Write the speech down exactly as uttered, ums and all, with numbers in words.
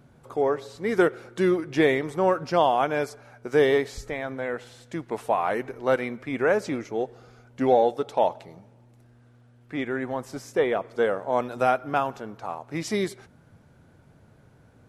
Of course, neither do James nor John, as they stand there stupefied, letting Peter, as usual, do all the talking. Peter, he wants to stay up there on that mountaintop. He sees